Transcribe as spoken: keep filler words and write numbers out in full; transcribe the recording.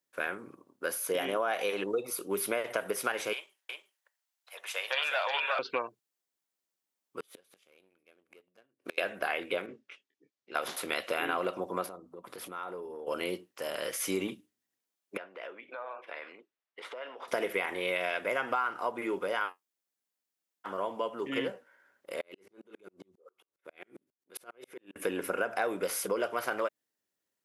فاهم؟ بس يعني هو الويجز وسمعت. طب بتسمع لشاهين؟ تحب شاهين؟ شاهين لا اول مره اسمع. بص يا اسطى، شاهين جامد جدا بجد، عيل جامد. لو سمعت انا اقول لك ممكن مثلا ممكن تسمع له اغنيه آه، سيري، جامده قوي. اه فاهمني؟ ستايل مختلف يعني، آه، بعيدا بقى عن ابي وبعيدا عن مروان بابلو مم. وكده. آه، الاثنين دول جامدين برضه، فاهم؟ بس انا ماليش في ال- في ال- في الراب قوي، بس بقول لك مثلا إن هو